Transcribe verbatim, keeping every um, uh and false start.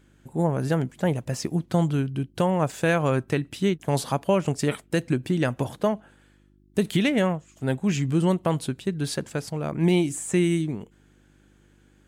Du coup, on va se dire, mais putain, il a passé autant de, de temps à faire euh, tel pied quand on se rapproche. Donc, c'est-à-dire que peut-être le pied, il est important. Peut-être qu'il est, hein. D'un coup, j'ai eu besoin de peindre ce pied de cette façon-là. Mais c'est...